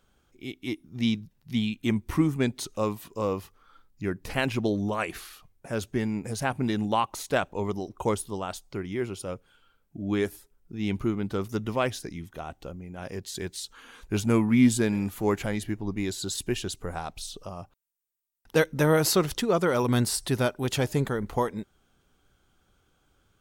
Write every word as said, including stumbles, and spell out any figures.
it, it, the the improvement of of your tangible life has been has happened in lockstep over the course of the last thirty years or so with the improvement of the device that you've got. I mean, it's it's there's no reason for Chinese people to be as suspicious, perhaps. Uh, there there are sort of two other elements to that which I think are important.